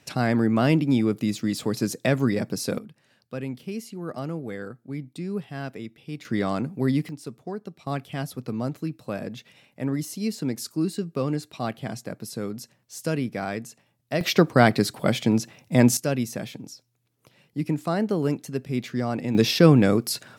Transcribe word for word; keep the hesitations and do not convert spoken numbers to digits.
time reminding you of these resources every episode. But in case you were unaware, we do have a Patreon where you can support the podcast with a monthly pledge and receive some exclusive bonus podcast episodes, study guides, extra practice questions, and study sessions. You can find the link to the Patreon in the show notes,